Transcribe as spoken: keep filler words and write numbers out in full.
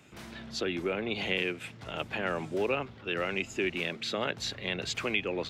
So you only have uh, power and water. They're only thirty amp sites, and it's twenty dollars